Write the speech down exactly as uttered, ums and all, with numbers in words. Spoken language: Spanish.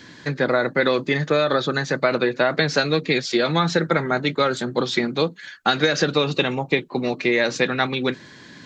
enterrar, pero tienes toda la razón en esa parte. Yo estaba pensando que si vamos a ser pragmáticos al cien por ciento, antes de hacer todo eso tenemos que como que hacer una muy buena